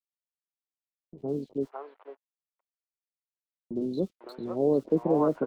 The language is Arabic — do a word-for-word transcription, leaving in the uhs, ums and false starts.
هانز فليك. بالضبط، ما هو الفكرة بقى في